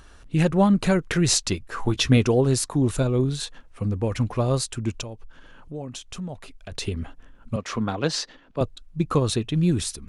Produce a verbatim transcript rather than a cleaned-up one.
He had one characteristic which made all his schoolfellows, from the bottom class to the top, want to mock at him, not from malice, but because it amused them.